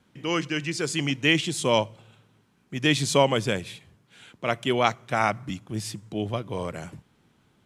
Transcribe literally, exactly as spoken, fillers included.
Deus disse assim, me deixe só. Me deixe só, Moisés, para que eu acabe com esse povo agora.